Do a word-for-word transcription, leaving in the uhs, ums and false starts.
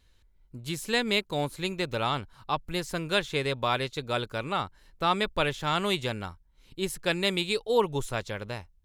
जिसलै में कौंसलिंग दे दुरान अपने संघर्शें दे बारे च गल्ल करनां तां में परेशान होई जन्नां, इस कन्नै मिगी होर गुस्सा चढ़दा ऐ।